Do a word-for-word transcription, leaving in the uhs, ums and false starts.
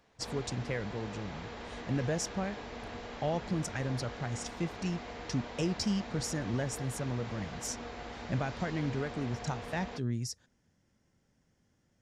It's fourteen karat gold jewelry. And the best part, Allcoins items are priced fifty to eighty percent less than similar brands. And by partnering directly with top factories,